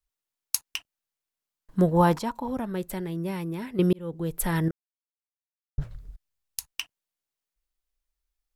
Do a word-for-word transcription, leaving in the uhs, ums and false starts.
Mũgwanja kũhũra maita na inyanya nĩ mĩrongo ĩtano.